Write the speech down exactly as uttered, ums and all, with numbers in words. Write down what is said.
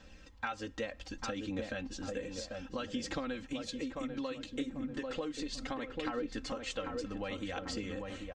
as adept at taking offence as this. Like he's kind of, he's like the closest kind of character touchstone to the way he acts here